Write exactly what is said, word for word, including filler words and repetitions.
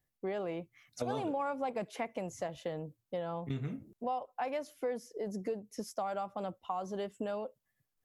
really. It's really more it. of like a check-in session, you know? Mm-hmm. Well, I guess first it's good to start off on a positive note.